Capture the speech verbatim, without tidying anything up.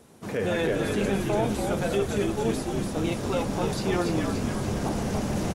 Okay, the, the season four, so if I do it too close, I'll get quite close here on here.